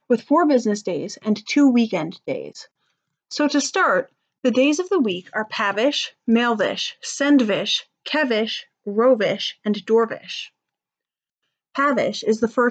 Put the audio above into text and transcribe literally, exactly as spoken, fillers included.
with four business days and two weekend days. So to start, the days of the week are Pavish, Malvish, Sendvish, Kevish, Rovish, and Dorvish. Pavish is the first